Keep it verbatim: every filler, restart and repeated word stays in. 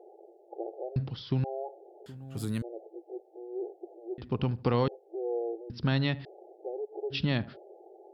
posunu, rozhodně potom proč, nicméně skutečně